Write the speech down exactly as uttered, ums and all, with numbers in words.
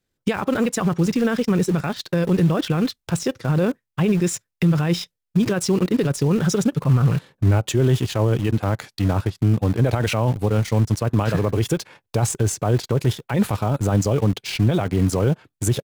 Ja, ab und an gibt es ja auch mal positive Nachrichten, man ist überrascht. Und in Deutschland passiert gerade einiges im Bereich Migration und Integration. Hast du das mitbekommen, Manuel? Natürlich, ich schaue jeden Tag die Nachrichten und in der Tagesschau wurde schon zum zweiten Mal darüber berichtet, dass es bald deutlich einfacher sein soll und schneller gehen soll, sich